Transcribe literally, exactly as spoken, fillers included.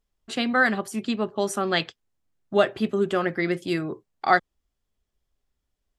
chamber and helps you keep a pulse on like what people who don't agree with you are